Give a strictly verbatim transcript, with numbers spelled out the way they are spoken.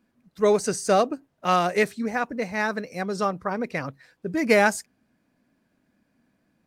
throw us a sub. Uh, if you happen to have an Amazon Prime account, the big ask